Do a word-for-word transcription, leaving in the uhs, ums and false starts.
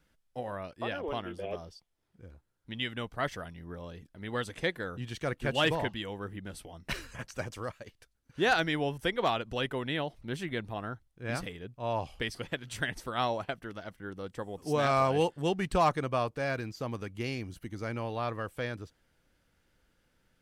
Or a, yeah, punter punter's the best. Yeah. I mean, you have no pressure on you, really. I mean, whereas a kicker, you just got to catch your life the ball. Could be over if you miss one. that's that's right. Yeah, I mean, well, think about it. Blake O'Neill, Michigan punter, yeah. he's hated. Oh, basically had to transfer out after the after the trouble with the well, snap. Well, we'll we'll be talking about that in some of the games because I know a lot of our fans